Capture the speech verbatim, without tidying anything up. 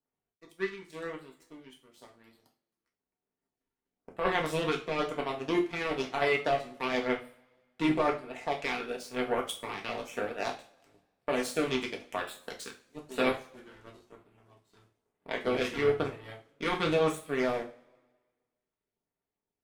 It's reading zeros as twos for some reason. The program is a little bit bugged, but on the new panel, the I eight thousand five, I've debugged the heck out of this, and it works fine, I'll assure that. But I still need to get the parts to fix it. So, alright, go ahead, you open, you open those three, I'll